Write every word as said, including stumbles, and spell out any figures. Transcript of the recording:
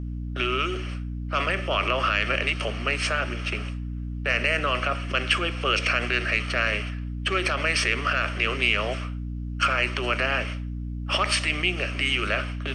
หรือทำให้ปอดเราหายไหมอันนี้ผมไม่ทราบจริงๆแต่แน่นอนครับมันช่วยเปิดทางเดินหายใจช่วยทำให้เสมหะเหนียวเหนียวคลายตัวได้ฮอตสติมมิ่งอ่ะดีอยู่แล้วคือ